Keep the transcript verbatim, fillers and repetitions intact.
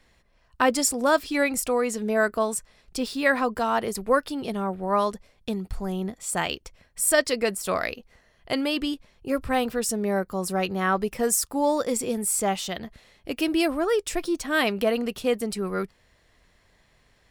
I just love hearing stories of miracles, to hear how God is working in our world in plain sight. Such a good story. And maybe you're praying for some miracles right now because school is in session. It can be a really tricky time getting the kids into a routine.